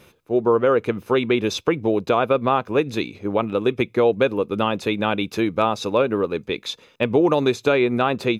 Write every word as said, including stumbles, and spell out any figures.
Former American three-metre springboard diver Mark Lindsay, who won an Olympic gold medal at the nineteen ninety-two Barcelona Olympics, and born on this day in nineteen